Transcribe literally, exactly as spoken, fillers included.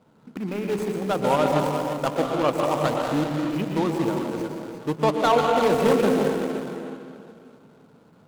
Primeira e segunda dose da população a partir de doze anos. Do total, trezentas